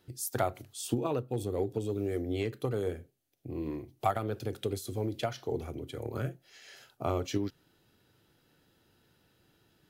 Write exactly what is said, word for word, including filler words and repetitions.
stratu. Sú ale pozor, upozorňujem, niektoré hm, parametre, ktoré sú veľmi ťažko odhadnutelné. Či už